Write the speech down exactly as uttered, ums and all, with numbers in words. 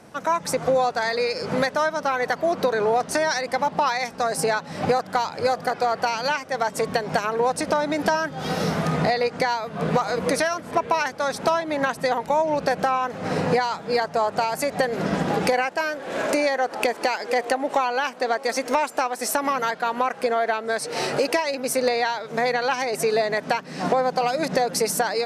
Kaksi puolta, eli me toivotaan niitä kulttuuriluotseja, eli vapaaehtoisia, jotka, jotka tuota, lähtevät sitten tähän luotsitoimintaan. Eli kyse on vapaaehtoistoiminnasta, johon koulutetaan ja, ja tuota, sitten kerätään tiedot, ketkä, ketkä mukaan lähtevät ja sitten vastaavasti samaan aikaan markkinoidaan myös ikäihmisille ja heidän läheisilleen, että voivat olla yhteyksissä